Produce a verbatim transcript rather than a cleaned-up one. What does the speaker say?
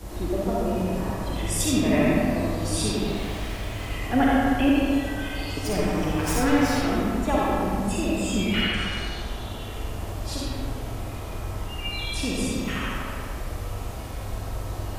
提供到给就是信的人信。那么 A 是这样的，所以神叫我们切信他，是切信他。